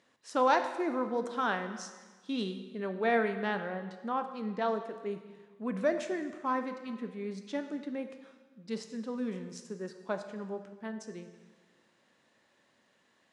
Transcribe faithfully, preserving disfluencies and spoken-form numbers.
So at favorable times, he, in a wary manner and not indelicately, would venture in private interviews gently to make distant allusions to this questionable propensity.